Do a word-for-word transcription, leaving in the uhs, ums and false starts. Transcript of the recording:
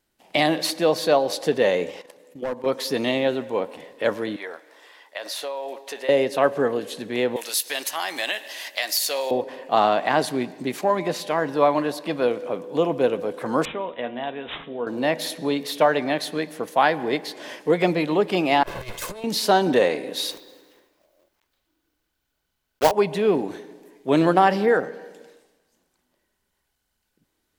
And it still sells today, more books than any other book every year. And so today it's our privilege to be able to spend time in it. And so uh, as we, before we get started, though, I want to just give a, a little bit of a commercial, and that is for next week, starting next week for five weeks, we're going to be looking at Between Sundays, what we do when we're not here.